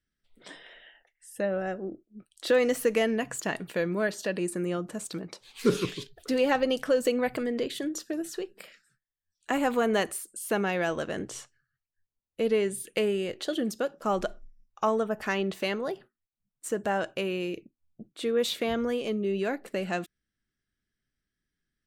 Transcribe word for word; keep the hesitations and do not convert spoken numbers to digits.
So uh, join us again next time for more studies in the Old Testament. Do we have any closing recommendations for this week? I have one that's semi-relevant. It is a children's book called All of a Kind Family. It's about a Jewish family in New York. They have